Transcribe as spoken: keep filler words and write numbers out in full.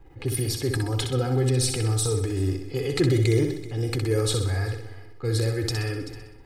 If you speak multiple languages, can also be, it, it could be good and it could be also bad, because every time